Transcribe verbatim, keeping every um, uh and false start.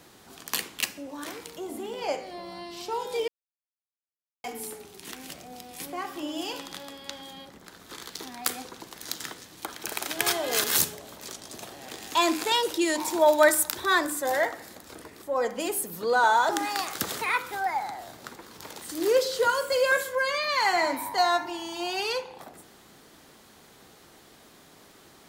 What is it? Show to your friends. Steffi? And thank you to our sponsor for this vlog. You show to your friends, Steffi.